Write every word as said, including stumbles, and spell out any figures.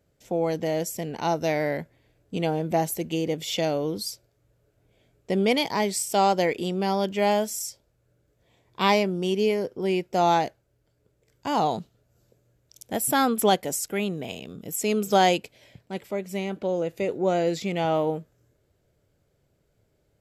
for this and other, you know, investigative shows. The minute I saw their email address, I immediately thought, oh, that sounds like a screen name. It seems like, like, for example, if it was, you know,